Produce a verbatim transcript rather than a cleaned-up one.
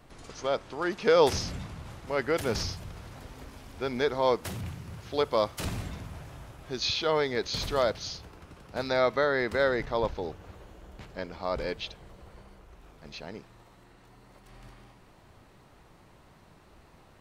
What's that? Three kills. My goodness. The Nidhogg flipper is showing its stripes. And they are very, very colorful. And hard-edged. And shiny.